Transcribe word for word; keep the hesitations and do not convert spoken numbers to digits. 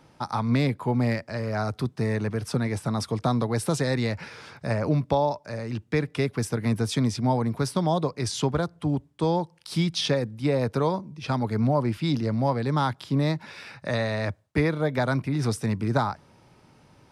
a me come eh, a tutte le persone che stanno ascoltando questa serie eh, un po' eh, il perché queste organizzazioni si muovono in questo modo e soprattutto chi c'è dietro, diciamo, che muove i fili e muove le macchine eh, per garantirgli sostenibilità.